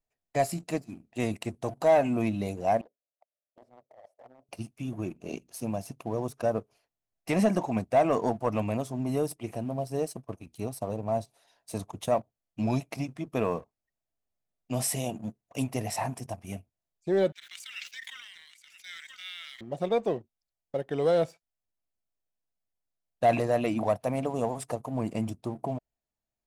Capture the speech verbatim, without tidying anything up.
Casi que, que, que toca lo ilegal. Creepy, güey. Eh, se me hace que voy a buscar. ¿Tienes el documental o, o por lo menos un video explicando más de eso? Porque quiero saber más. Se escucha muy creepy, pero no sé, mu- interesante también. Sí, mira, te paso el artículo más al rato para que lo veas. Dale, dale. Igual también lo voy a buscar como en YouTube, como